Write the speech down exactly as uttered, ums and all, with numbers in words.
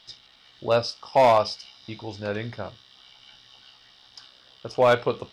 less cost equals net income. That's why I put the